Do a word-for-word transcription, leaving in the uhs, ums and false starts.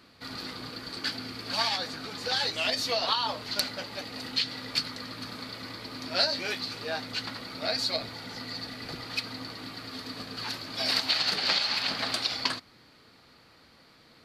Oh, it's a good size. Nice one. Wow. Huh? Good, yeah. Nice one.